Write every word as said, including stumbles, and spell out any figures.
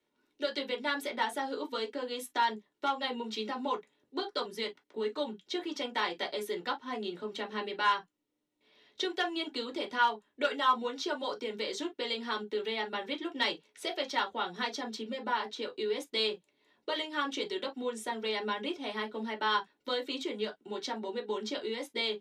Đội tuyển Việt Nam sẽ đá giao hữu với Kyrgyzstan vào ngày chín tháng một, bước tổng duyệt cuối cùng trước khi tranh tài tại Asian Cup hai nghìn không trăm hai mươi ba. Trung tâm nghiên cứu thể thao, đội nào muốn chiêu mộ tiền vệ Jude Bellingham từ Real Madrid lúc này sẽ phải trả khoảng hai trăm chín mươi ba triệu U S D. Bellingham chuyển từ Dortmund sang Real Madrid hè hai không hai ba với phí chuyển nhượng một trăm bốn mươi bốn triệu U S D